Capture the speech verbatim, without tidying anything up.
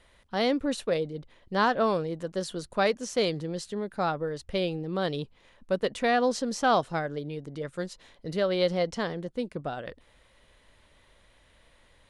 I am persuaded not only that this was quite the same to Mister Micawber as paying the money, but that Traddles himself hardly knew the difference until he had had time to think about it.